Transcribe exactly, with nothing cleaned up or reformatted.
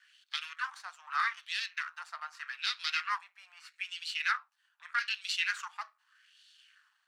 Alors donc ça joue là, et bien dans, dans cette semaine-là, madame a fini mission là, on parle d'une mission là sur